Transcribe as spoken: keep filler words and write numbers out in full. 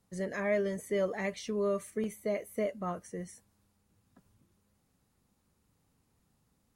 in Ireland sell actual Freesat set boxes.